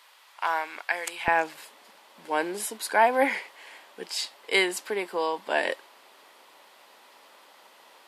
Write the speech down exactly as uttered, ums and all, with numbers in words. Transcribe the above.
Um, I already have one subscriber, which is pretty cool, but